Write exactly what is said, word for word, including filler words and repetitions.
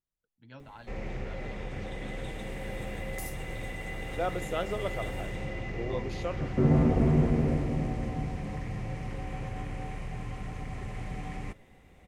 بجوده عاليه لا بس عايز اقول لك على حاجه، هو مش شرط